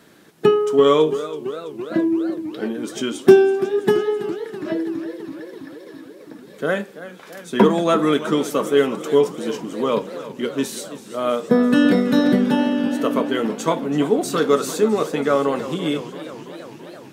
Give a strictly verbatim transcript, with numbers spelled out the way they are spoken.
twelve, and it's just, okay? So you got all that really cool stuff there in the twelfth position as well. You got this uh, stuff up there on the top, and you've also got a similar thing going on here